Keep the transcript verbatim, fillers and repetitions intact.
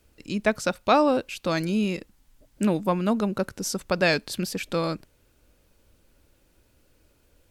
И так совпало, что они, ну, во многом как-то совпадают. В смысле, что